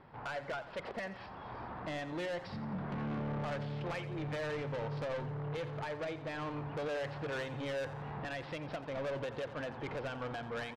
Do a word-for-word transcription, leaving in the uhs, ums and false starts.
I've got sixpence, and lyrics are slightly variable, so if I write down the lyrics that are in here and I sing something a little bit different, it's because I'm remembering.